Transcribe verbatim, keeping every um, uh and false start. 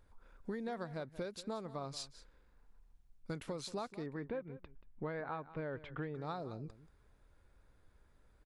We never had fits, none of us. And 'twas lucky we didn't, way out there to Green Island.